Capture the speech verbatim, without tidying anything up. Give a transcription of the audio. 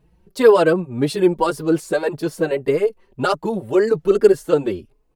వచ్చే వారం machine impossible seven చూస్తానంటే నాకు వొళ్ళు పులకరిస్తోంది.